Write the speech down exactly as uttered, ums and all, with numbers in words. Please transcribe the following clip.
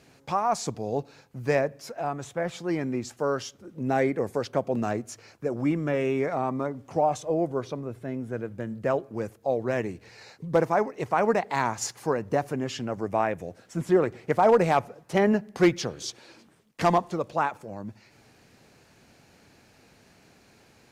possible that, um, especially in these first night or first couple nights, that we may um, cross over some of the things that have been dealt with already. But if I were, if I were to ask for a definition of revival, sincerely, if I were to have ten preachers come up to the platform